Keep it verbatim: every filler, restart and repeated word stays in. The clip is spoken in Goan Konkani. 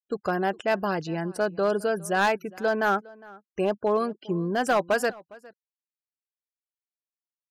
दुकानांतल्या भाजयांचो दर्जो जाय तितलो ना तें पळोवन खिन्न जावपा जाता.